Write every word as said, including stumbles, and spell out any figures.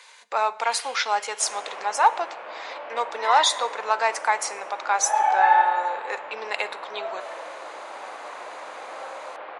Прослушала «Отец смотрит на Запад», но поняла, что предлагать Кате на подкаст это, именно эту книгу.